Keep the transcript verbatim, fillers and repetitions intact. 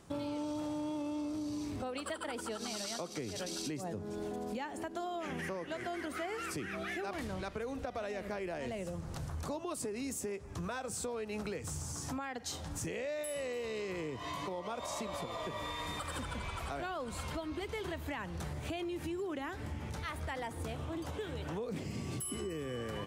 Cobrita traicionero. Ya ok, no listo. Bueno. ¿Ya está todo, todo, okay. todo entre ustedes? Sí. Qué la, bueno. La pregunta para Yajaira es... Me alegro. ¿Cómo se dice marzo en inglés? March. Sí. Como Marge Simpson. Rose, completa el refrán. Genio y figura. Hasta la C. Muy bien.